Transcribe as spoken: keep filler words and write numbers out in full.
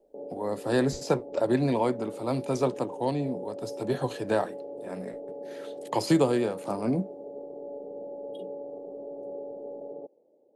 و فهي لسه بتقابلني لغاية دل فلم تزل تلقاني وتستبيح خداعي، يعني قصيدة هي، فاهماني؟